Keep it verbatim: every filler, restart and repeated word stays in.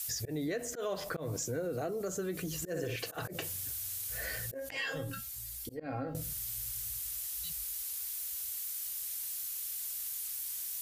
Wenn du jetzt darauf kommst, ne, dann das ist wirklich sehr, sehr stark. Ja.